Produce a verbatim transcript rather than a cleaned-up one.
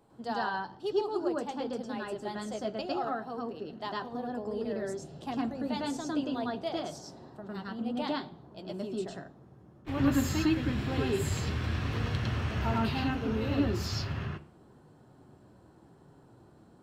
Uh, people who attended tonight's event said that they are hoping that political leaders can prevent something like this from happening again in the future. What a sacred place our Capitol is.